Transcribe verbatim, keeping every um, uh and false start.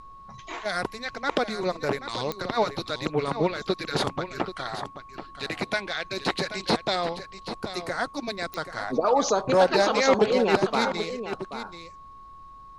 Ya, artinya kenapa diulang dari nol? Karena waktu tadi mula-mula itu tidak sempat direkam. Jadi kita nggak ada jejak digital. Ketika aku menyatakan, nggak usah, kita kan sama-sama begini, begini, begini.